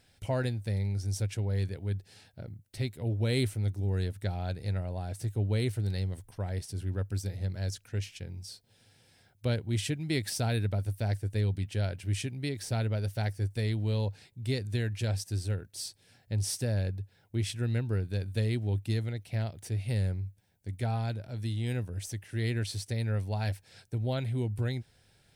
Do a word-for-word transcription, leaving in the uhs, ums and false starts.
part in things in such a way that would um, take away from the glory of God in our lives, take away from the name of Christ as we represent him as Christians. But we shouldn't be excited about the fact that they will be judged. We shouldn't be excited by the fact that they will get their just deserts. Instead, we should remember that they will give an account to him, the God of the universe, the creator, sustainer of life, the one who will bring